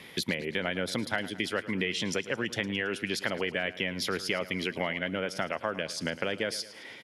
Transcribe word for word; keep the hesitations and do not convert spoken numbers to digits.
is made. And I know sometimes with these recommendations, like every ten years, we just kind of weigh back in, sort of see how things are going. And I know that's not a hard estimate, but I guess